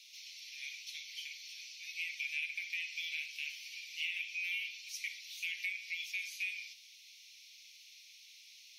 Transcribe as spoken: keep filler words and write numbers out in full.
ये अपना certain process से